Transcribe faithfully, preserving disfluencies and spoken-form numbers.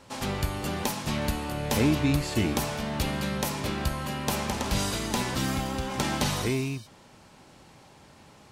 A B C. A